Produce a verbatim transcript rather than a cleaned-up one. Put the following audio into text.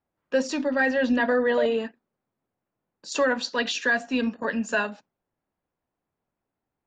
the supervisors never really sort of like stress the importance of